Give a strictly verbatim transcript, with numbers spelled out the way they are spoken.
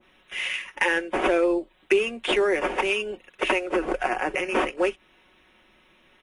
And so being curious, seeing things as, as anything, waking